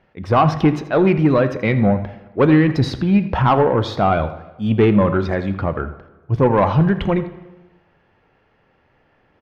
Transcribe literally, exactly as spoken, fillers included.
Exhaust kits, L E D lights, and more. Whether you're into speed, power, or style, eBay Motors has you covered. With over one hundred twenty